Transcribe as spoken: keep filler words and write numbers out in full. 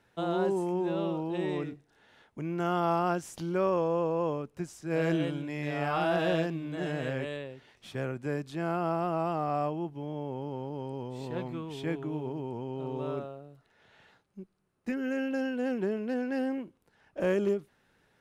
والناس لو تسألني عنك شرد جاوبون شقول ألف